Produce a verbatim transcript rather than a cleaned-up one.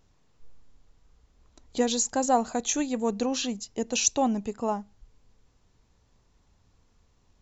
я же сказал хочу его дружить это что напекла